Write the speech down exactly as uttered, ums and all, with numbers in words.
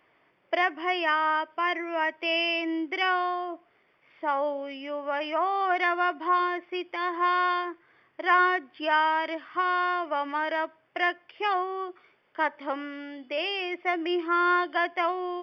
प्रभया पर्वतेन्द्रो सौयुवयोरवभासितः राज्यार्हावमरप्रख्यौ कथं देशमिहागतौ